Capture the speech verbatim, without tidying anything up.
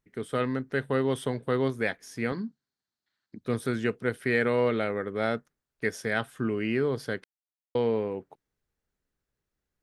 que usualmente juego son juegos de acción. Entonces yo prefiero, la verdad, que sea fluido, o sea, que todo